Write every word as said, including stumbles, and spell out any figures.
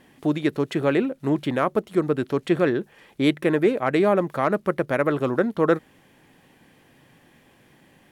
புதிய தொற்றுகளில் நூற்றி நாற்பத்தி ஒன்பது தொற்றுகள் ஏற்கனவே அடையாளம் காணப்பட்ட பரவல்களுடன் தொடர்